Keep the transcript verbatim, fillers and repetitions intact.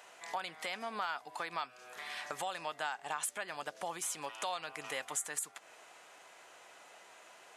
onim temama u kojima volimo da raspravljamo, da povisimo ton, gde postoje su